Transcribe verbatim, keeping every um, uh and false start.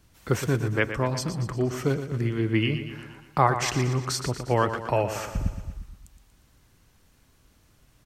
Öffne den Webbrowser und rufe w w w punkt arch linux punkt org auf.